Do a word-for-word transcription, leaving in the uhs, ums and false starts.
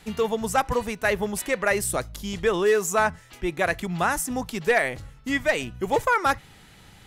Então vamos aproveitar e vamos quebrar isso aqui, beleza? Pegar aqui o máximo que der. E, véi, eu vou farmar